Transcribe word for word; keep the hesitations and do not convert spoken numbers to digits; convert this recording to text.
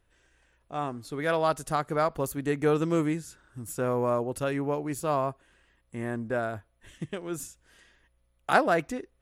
Um, so we got a lot to talk about. Plus, we did go to the movies, and so uh, we'll tell you what we saw. And uh, it was, I liked it.